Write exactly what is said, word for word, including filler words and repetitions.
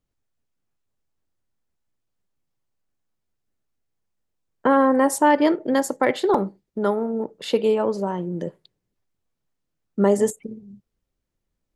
Ah, nessa área, nessa parte não. Não cheguei a usar ainda. Mas assim.